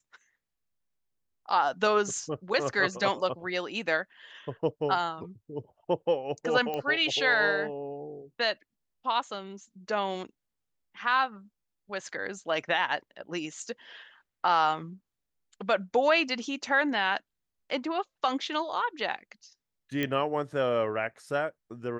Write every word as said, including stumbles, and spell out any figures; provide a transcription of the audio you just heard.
Uh, those whiskers don't look real either. Um, because I'm pretty sure that possums don't have whiskers like that, at least. Um, but boy, did he turn that into a functional object. Do you not want the rucksack, the